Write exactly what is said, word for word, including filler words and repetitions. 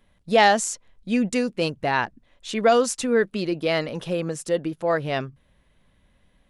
Yes, you do think that. She rose to her feet again and came and stood before him.